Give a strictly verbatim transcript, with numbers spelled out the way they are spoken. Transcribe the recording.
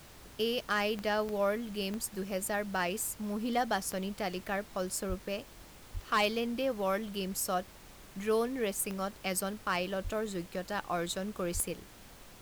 A I the world games দুহেজাৰ বাইছ মহিলা বাছনি তালিকাৰ ফলস্বৰূপে থাইলেণ্ডে ৱৰ্ল্ড গেমছত ড্ৰোন ৰেচিঙত এজন পাইলটৰ যোগ্যতা অৰ্জন কৰিছিল।